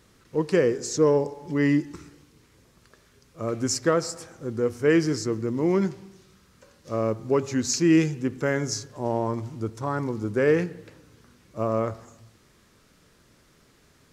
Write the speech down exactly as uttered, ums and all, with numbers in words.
Okay, so we uh, discussed the phases of the moon. Uh, what you see depends on the time of the day. Uh,